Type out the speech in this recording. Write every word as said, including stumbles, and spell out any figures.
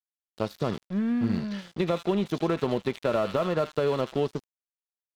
確かに。ううん。ん。で、学校にチョコレート持ってきたらダメだったような校則